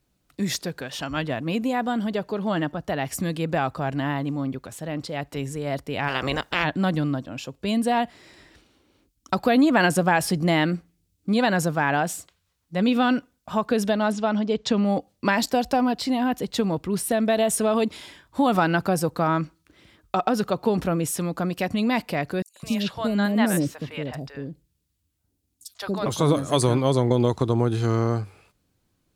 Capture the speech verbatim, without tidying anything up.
üstökös a magyar médiában, hogy akkor holnap a Telex mögé be akarna állni mondjuk a Szerencsejáték zé er té állami áll, nagyon-nagyon sok pénzzel, akkor nyilván az a válasz, hogy nem. Nyilván az a válasz. De mi van, ha közben az van, hogy egy csomó más tartalmat csinálhatsz, egy csomó plusz emberrel, szóval, hogy hol vannak azok a, a, azok a kompromisszumok, amiket még meg kell kötni, és honnan nem összeférhető. Csak most az, azon, azon gondolkodom, hogy